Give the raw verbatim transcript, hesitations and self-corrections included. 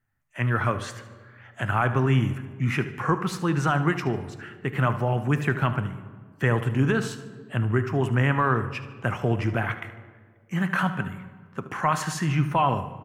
and your host. And I believe you should purposely design rituals that can evolve with your company. Fail to do this, and rituals may emerge that hold you back. In a company, the processes you follow